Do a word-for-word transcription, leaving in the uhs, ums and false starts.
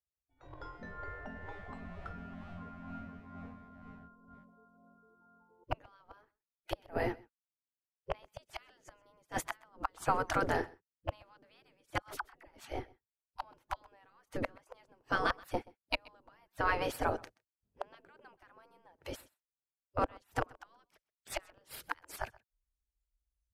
Глава первая. Найти Чарльза мне не составило большого труда. На его двери висела фотография. Он в полный рост в белоснежном халате и улыбается во весь рот. На нагрудном кармане надпись: врач-стоматолог Чарльз Спенсер.